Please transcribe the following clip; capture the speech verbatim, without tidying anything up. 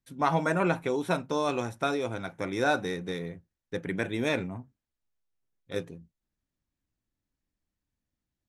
más o menos las que usan todos los estadios en la actualidad de, de, de primer nivel, ¿no? Este,